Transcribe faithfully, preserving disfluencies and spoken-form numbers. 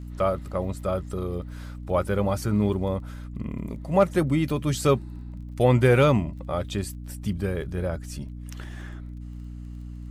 stat, ca un stat poate rămas în urmă. Cum ar trebui totuși să ponderăm acest tip de, de reacții?